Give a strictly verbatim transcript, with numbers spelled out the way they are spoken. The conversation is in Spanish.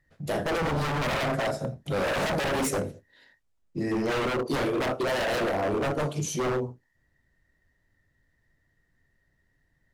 Ya cuando nos vamos a la casa, lo de la aterriza, y, y hay una playa, hay una construcción